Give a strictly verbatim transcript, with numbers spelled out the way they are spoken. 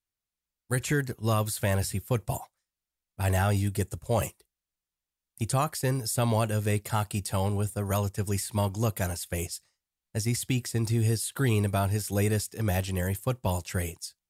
Richard loves fantasy football. By now you get the point. He talks in somewhat of a cocky tone with a relatively smug look on his face as he speaks into his screen about his latest imaginary football trades.